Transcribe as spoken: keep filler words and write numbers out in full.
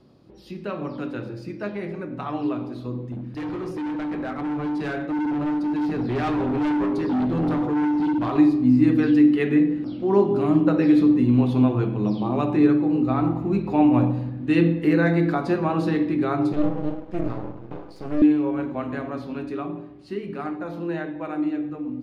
সীতা ভট্টাচার্য, সীতাকে এখানে দারুণ লাগছে সত্যি, যে কোনো সিনেমাকে দেখানো হয়েছে একদম মনে হচ্ছে যে সে রিয়াল অভিনয় করছে। মিঠুন চক্রবর্তী বালিশ ভিজিয়ে ফেলছে কেঁদে, পুরো গানটা দেখে সত্যি ইমোশনাল হয়ে পড়লাম। বাংলাতে এরকম গান খুবই কম হয়। দেব এর আগে কাছের মানুষের একটি গান ছিল মুক্তি দাও, সোনু নিগমের কণ্ঠে আমরা শুনেছিলাম, সেই গানটা শুনে একবার আমি একদম